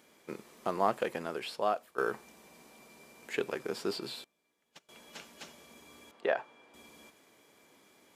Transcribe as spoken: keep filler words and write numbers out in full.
unlock like another slot for shit like this. This is, yeah.